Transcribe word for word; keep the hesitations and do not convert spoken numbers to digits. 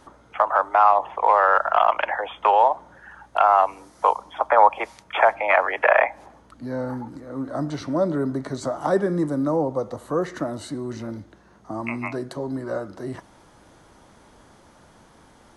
from her mouth or um, in her stool, um, but something we'll keep checking every day. Yeah, I'm just wondering because I didn't even know about the first transfusion. Um, mm-hmm. They told me that they